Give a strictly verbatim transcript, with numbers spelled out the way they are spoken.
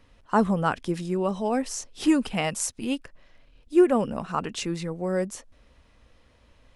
I will not give you a horse. You can't speak. You don't know how to choose your words.